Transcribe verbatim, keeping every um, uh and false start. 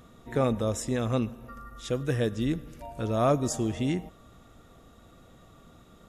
ਕਾਂ ਦਾਸੀਆਂ ਹਨ। ਸ਼ਬਦ ਹੈ ਜੀ ਰਾਗ ਸੂਹੀ